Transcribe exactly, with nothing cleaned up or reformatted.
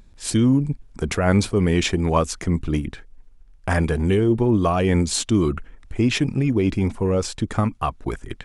Soon the transformation was complete, and a noble lion stood patiently waiting for us to come up with it.